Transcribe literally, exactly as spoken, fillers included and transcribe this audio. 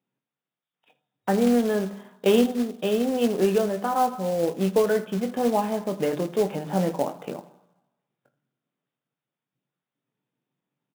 아니면은 A님 A님 의견을 따라서 이거를 디지털화해서 내도 또 괜찮을 것 같아요.